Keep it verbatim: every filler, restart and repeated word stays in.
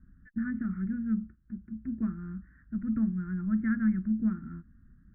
他小孩就是不不不管啊，不懂啊，然后家长也不管啊。